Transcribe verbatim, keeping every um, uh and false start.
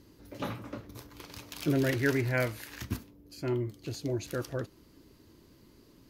And then right here we have some just more spare parts.